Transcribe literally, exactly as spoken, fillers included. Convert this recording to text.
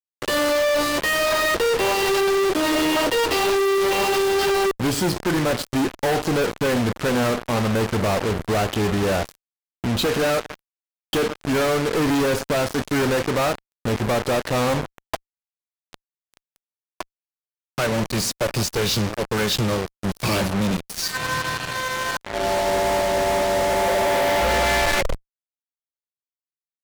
This is pretty much the ultimate thing to print out on a MakerBot with black A B S. You can check it out. Get your own A B S plastic for your MakerBot, MakerBot dot com. I want this battle station operational in five minutes.